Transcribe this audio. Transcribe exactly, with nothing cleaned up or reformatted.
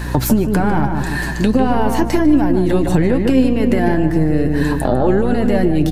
없으니까 누가 사퇴 아니면 아닌 이런 권력 게임에 대한 그 언론에 대한 얘기